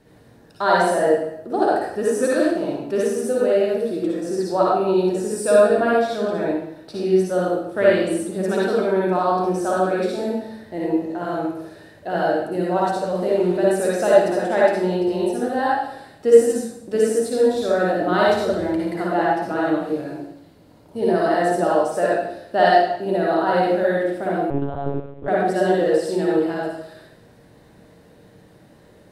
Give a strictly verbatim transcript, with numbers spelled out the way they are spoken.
I said, look, this is a good thing. This is the way of the future. This is what we need. This is so that my children, to use the phrase, because my children were involved in the celebration and um, uh, you know, watched the whole thing, and we've been so excited, so I tried to maintain some of that. This is, this is to ensure that my children can come back to Vinyl Haven, you know, as adults. So that, you know, I heard from um, representatives, you know, we have